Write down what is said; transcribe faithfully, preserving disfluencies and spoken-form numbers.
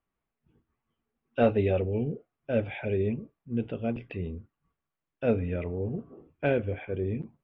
Ad yeṛwu abeḥri n tɣaltin. Ad yeṛwu abeḥri